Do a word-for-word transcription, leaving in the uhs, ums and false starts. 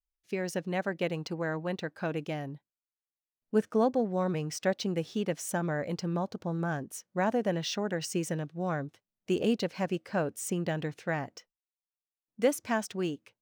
fears of never getting to wear a winter coat again. With global warming stretching the heat of summer into multiple months rather than a shorter season of warmth, the age of heavy coats seemed under threat. This past week,